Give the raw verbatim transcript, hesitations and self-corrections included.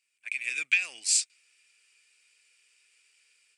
I can hear the bells.